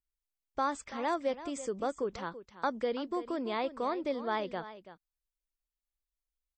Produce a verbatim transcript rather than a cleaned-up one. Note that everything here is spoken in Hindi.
पास खड़ा व्यक्ति सुबह उठा, अब गरीबों को न्याय कौन दिलवाएगा।